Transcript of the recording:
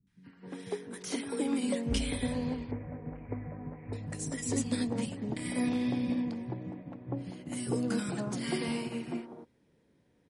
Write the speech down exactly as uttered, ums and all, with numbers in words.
Until we meet again, 'cause this is not the end. It will come a day